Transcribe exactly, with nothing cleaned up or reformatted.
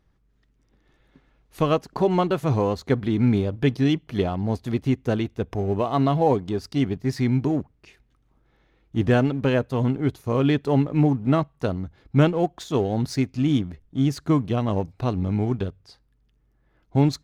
För att kommande förhör ska bli mer begripliga måste vi titta lite på vad Anna Hage skrivit i sin bok. I den berättar hon utförligt om mordnatten, men också om sitt liv i skuggan av Palmemordet. Hon